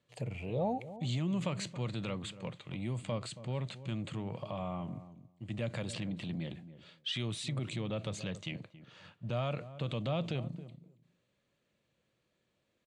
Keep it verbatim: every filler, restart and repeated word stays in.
Rău? Eu nu fac sport de dragul sportului. Eu fac sport pentru a vedea care sunt limitele mele. Și eu sigur că eu odată să le ating. Dar, totodată,